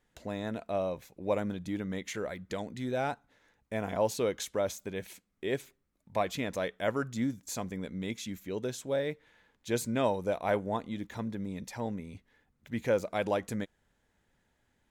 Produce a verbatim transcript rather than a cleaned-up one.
plan of what I'm going to do to make sure I don't do that. And I also express that if, if by chance I ever do something that makes you feel this way, just know that I want you to come to me and tell me, because I'd like to make